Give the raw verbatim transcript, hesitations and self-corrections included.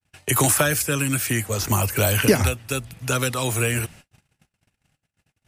Ik kon vijf tellen in een vierkwartsmaat krijgen. Ja. En dat, dat, daar werd overheen.